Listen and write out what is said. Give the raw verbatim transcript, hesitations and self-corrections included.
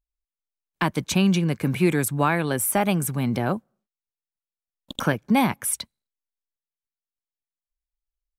At the Changing the Computer's Wireless Settings window, click Next.